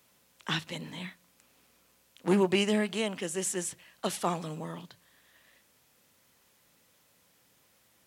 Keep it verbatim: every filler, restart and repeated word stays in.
I've been there. We will be there again because this is a fallen world.